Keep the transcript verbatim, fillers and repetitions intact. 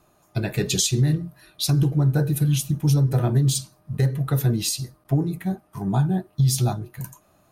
En aquest jaciment s'han documentat diferents tipus d'enterraments d'època fenícia, púnica, romana i islàmica.